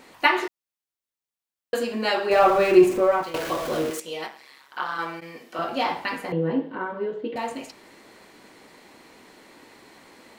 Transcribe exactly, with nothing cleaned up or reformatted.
Thank you. Even though we are really sporadic uploaders here. Um, but yeah, thanks anyway. Um, we will see you guys next time.